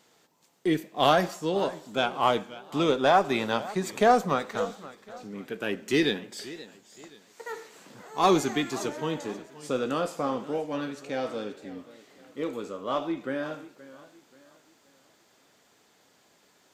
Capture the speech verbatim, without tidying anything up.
If I thought that I blew it loudly enough, his cows might come to me, but they didn't. I was a bit disappointed, so the nice farmer brought one of his cows over to me. It was a lovely brown